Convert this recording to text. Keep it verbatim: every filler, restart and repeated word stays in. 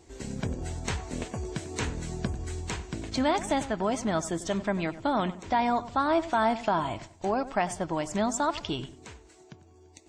To access the voicemail system from your phone, dial five five five or press the voicemail soft key.